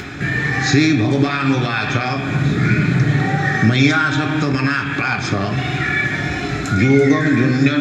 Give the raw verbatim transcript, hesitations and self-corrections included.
श्री भगवान उवाच मय्यासक्त मनाः पार्थ योगं युञ्जन्